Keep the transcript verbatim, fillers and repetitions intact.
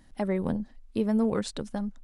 Everyone, even the worst of them.